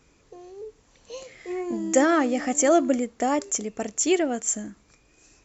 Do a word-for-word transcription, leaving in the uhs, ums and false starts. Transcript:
да я хотела бы летать телепортироваться